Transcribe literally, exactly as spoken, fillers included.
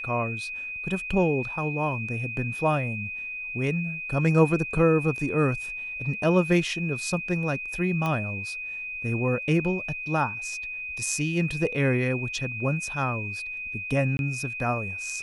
cars could have told how long they had been flying, when, coming over the curve of the earth at an elevation of something like three miles, they were able at last to see into the area which had once housed the Gens of Dalius.